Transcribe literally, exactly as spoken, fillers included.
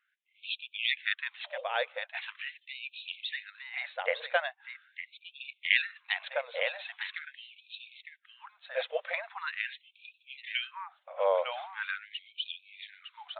I virkeligheden, den skal bare ikke have det. Altså, det er ikke sygesikret, det er danskerne. Det er ikke alle danskerne. Alle hvad skal vi bruge den til? Skal vi bruge den til? Lad os bruge penge på noget andet. Kløver og klove eller små